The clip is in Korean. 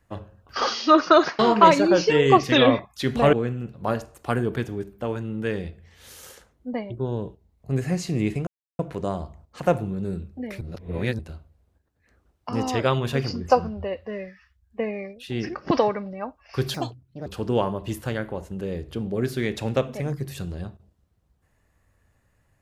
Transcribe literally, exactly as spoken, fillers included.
아, 처음에 아, 이 시작할 쉬운 때 것을. 제가 지금 네. 바로 했, 마, 바로 옆에 두고 있다고 했는데 네. 이거 근데 사실 이게 생각보다 하다 보면은 네. 그 영해진다. 근데 아, 제가 한번 이거 시작해 진짜 보겠습니다. 근데, 네. 네. 혹시 생각보다 어렵네요. 그쵸? 그쵸. 이거 저도 아마 비슷하게 할 것 같은데 좀 머릿속에 정답 네. 생각해 두셨나요?